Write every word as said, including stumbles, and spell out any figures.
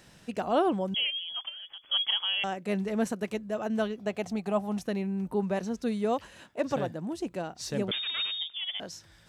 I que, hola, el món... que hem estat aquest, davant d'aquests micròfons tenint converses, tu i jo, hem parlat sí. de música. Sempre. I avui...